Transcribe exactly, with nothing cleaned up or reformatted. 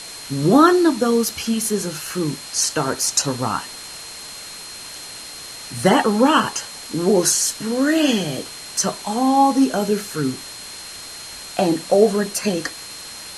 one of those pieces of fruit starts to rot. That rot will spread to all the other fruit and overtake